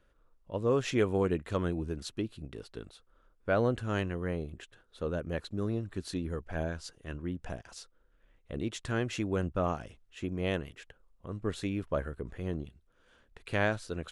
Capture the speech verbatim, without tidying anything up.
Although she avoided coming within speaking distance, Valentine arranged so that Maximilian could see her pass and repass, and each time she went by, she managed, unperceived by her companion, to cast an